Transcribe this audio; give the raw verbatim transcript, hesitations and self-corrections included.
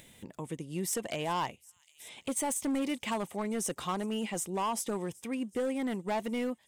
over the use of A I. It's estimated California's economy has lost over three billion dollars in revenue